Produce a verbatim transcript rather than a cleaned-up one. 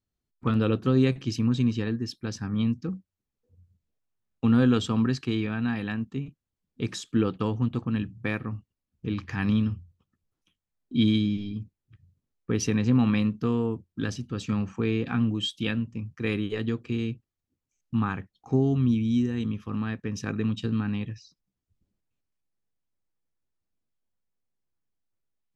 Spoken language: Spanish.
Cuando al otro día quisimos iniciar el desplazamiento, uno de los hombres que iban adelante explotó junto con el perro, el canino. Y pues en ese momento la situación fue angustiante. Creería yo que marcó mi vida y mi forma de pensar de muchas maneras.